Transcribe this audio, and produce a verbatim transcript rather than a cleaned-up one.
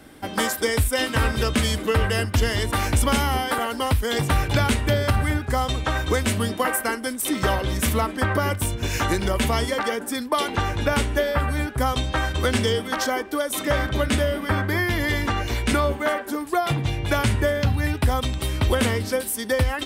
This they send and the people them chase. Smile on my face, that day will come when spring pot stand and see all these floppy pots in the fire getting burnt. That day will come when they will try to escape, when there will be nowhere to run. That day will come when I shall see the hand